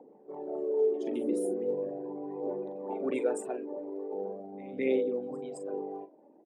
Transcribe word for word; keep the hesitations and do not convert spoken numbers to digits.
주님 믿습니다. 우리가 살고 내 영혼이 살고